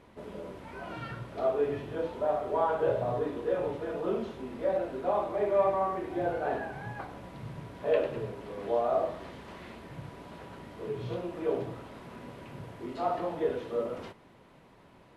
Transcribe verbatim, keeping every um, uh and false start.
I believe it's just about to wind up. I believe the devil's been loose. He's gathered the Gog Magog army together now. Has been for a while. But it'll soon be over. He's not going to get us, brother.